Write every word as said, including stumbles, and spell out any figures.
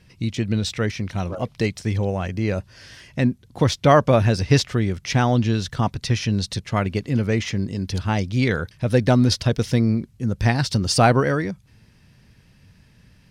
Each administration kind of right. updates the whole idea. And, of course, DARPA has a history of challenges, competitions to try to get innovation into high gear. Have they done this type of thing in the past in the cyber area?